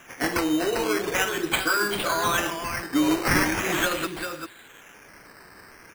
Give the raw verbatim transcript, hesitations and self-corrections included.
and the Lord heaven turns on the ashes of the